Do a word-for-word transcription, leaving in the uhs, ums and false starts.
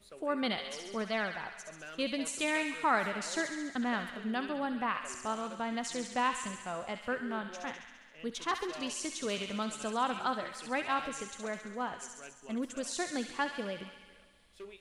four minutes, or thereabouts. He had been staring hard at a certain amount of number one Bass bottled by Messrs Bass and Co. at Burton-on-Trent, which happened to be situated amongst a lot of others right opposite to where he was, and which was certainly calculated